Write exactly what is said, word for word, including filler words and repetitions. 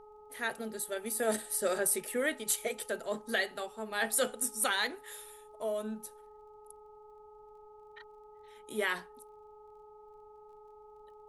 hatten und das war wie so, so ein Security-Check dann online noch einmal sozusagen. Und ja,